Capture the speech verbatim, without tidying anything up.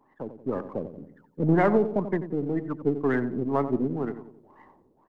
healthcare crisis. I mean, I wrote something for a major paper in, in London, England,